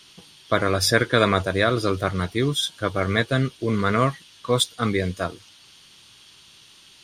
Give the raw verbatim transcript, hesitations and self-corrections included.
Per a la cerca de materials alternatius que permeten un menor cost ambiental.